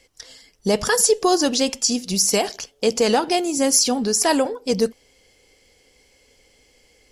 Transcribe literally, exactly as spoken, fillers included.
Les principaux objectifs du cercle étaient l'organisation de salons et de